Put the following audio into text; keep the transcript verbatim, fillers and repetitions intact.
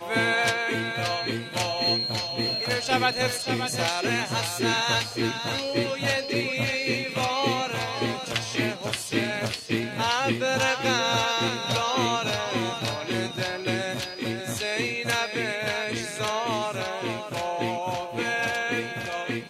اینو شود حفظ کنی سر حسن روی دیواره چشم حسین عبر قنداره حال دل زینبش زاره